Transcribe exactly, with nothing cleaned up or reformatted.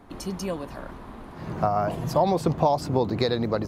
to deal with her. Uh, it's almost impossible to get anybody's